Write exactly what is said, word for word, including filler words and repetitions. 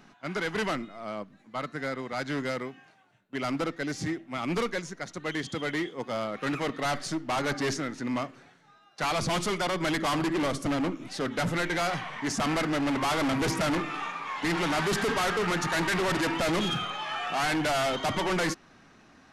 అందరు ఎవ్రీవన్ భారత్ గారు రాజీవ్ గారు వీళ్ళందరూ కలిసి అందరూ కలిసి కష్టపడి ఇష్టపడి ఒక ట్వంటీ ఫోర్ క్రాఫ్ట్స్ బాగా చేసిన సినిమా. చాలా సంవత్సరాల తర్వాత మళ్ళీ కామెడీకి వస్తున్నాను. సో డెఫినెట్గా ఈ సమ్మర్ మిమ్మల్ని బాగా నవ్విస్తాను. దీంట్లో నవ్విస్తూ పాటు మంచి కంటెంట్ కూడా చెప్తాను. అండ్ తప్పకుండా